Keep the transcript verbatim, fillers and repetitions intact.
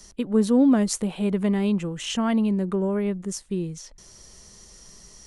It was almost the head of an angel shining in the glory of the spheres.